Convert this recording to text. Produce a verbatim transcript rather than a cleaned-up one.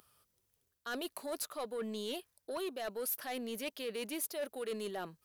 আমি খোঁজ খবর নিয়ে ওই ব্যবস্থায় নিজেকে রেজিস্টার করে নিলাম।